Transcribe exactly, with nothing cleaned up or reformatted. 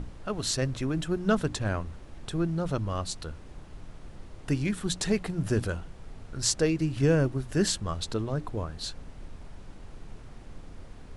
I will send you into another town, to another master. The youth was taken thither, and stayed a year with this master likewise.